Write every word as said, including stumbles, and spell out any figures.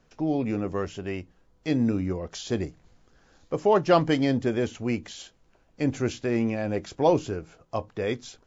School University in New York City. Before jumping into this week's interesting and explosive updates,